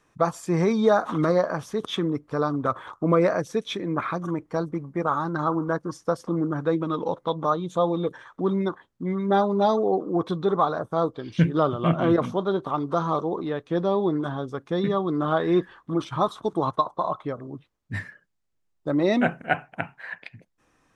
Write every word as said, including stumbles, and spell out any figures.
بس هي ما يأستش من الكلام ده، وما يأستش ان حجم الكلب كبير عنها، وانها تستسلم، وانها دايما القطه الضعيفه وال والناو ناو وتضرب على قفاها وتمشي. لا لا لا، هي فضلت عندها رؤيه كده، وانها ذكيه، وانها ايه، مش هسقط وهطقطقك يا رول. تمام.